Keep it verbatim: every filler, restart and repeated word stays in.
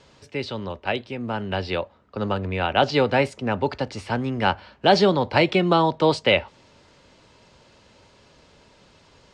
ステーションの体験版ラジオ。この番組はラジオ大好きな僕たちさんにんがラジオの体験版を通して